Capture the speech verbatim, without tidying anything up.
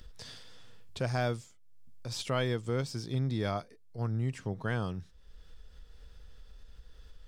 to have Australia versus India on neutral ground.